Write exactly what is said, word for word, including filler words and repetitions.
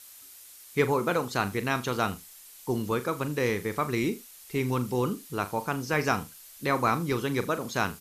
Hiệp hội Bất động sản Việt Nam cho rằng, cùng với các vấn đề về pháp lý, thì nguồn vốn là khó khăn dai dẳng, đeo bám nhiều doanh nghiệp bất động sản